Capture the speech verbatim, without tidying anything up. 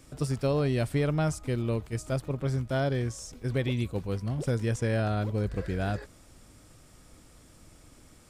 y todo, y afirmas que lo que estás por presentar es, es verídico, pues, ¿no? O sea, ya sea algo de propiedad.